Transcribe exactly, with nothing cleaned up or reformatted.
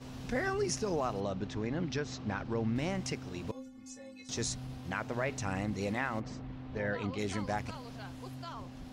Apparently still a lot of love between them, just not romantically. Both of them saying it's just not the right time. They announced their engagement back in